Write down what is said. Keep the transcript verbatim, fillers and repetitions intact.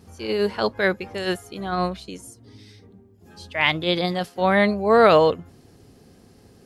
to help her because, you know, she's stranded in a foreign world.